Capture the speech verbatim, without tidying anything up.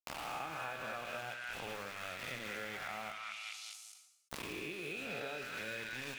Uh, I'm hyped about that for uh, any rate. Uh, he, he does good. He,